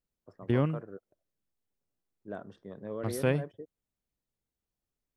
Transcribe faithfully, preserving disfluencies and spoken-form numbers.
اصلا ليون. بفكر. لا مش ليون، هو ريال ما مارسيل. لعبش.